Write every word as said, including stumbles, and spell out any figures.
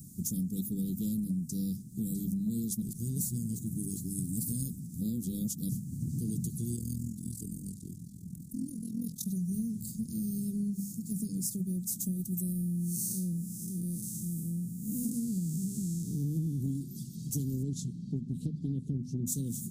and try and break away again, and uh, you know, even Wales. Het is niet eens jammer gebeurd met dat. Oh, zo, snap. Politically and economically. Yeah, that much, I don't think. Um, I think we'll still be able to trade with them. Uh, uh, uh, generation will be kept in a country himself.